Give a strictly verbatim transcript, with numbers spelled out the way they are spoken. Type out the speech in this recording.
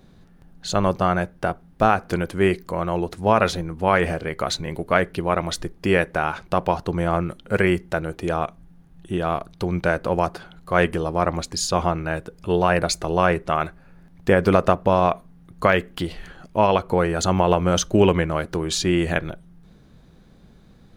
Sanotaan, että päättynyt viikko on ollut varsin vaiherikas, niin kuin kaikki varmasti tietää. Tapahtumia on riittänyt ja, ja tunteet ovat kaikilla varmasti sahanneet laidasta laitaan. Tietyllä tapaa kaikki alkoi ja samalla myös kulminoitui siihen